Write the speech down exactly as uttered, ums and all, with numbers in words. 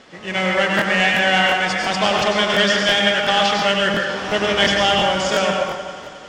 You know, right from the end there, my spot told me the racing man in a caution, whatever, whatever the next lap was. So